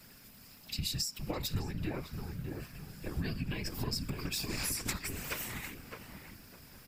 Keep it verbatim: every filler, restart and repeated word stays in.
She's just watching the window. A really nice close-up of her sweets.